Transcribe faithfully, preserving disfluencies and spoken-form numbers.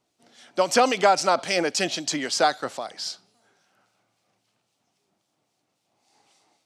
Don't tell me God's not paying attention to your sacrifice.